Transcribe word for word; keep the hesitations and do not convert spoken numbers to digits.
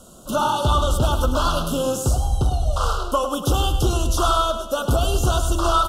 Got all those mathematicus, but we can't get a job that pays us enough.